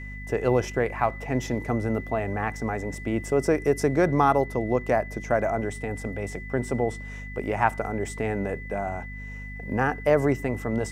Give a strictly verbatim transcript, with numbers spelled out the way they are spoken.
to illustrate how tension comes into play in maximizing speed. So it's a, it's a good model to look at to try to understand some basic principles, but you have to understand that uh, not everything from this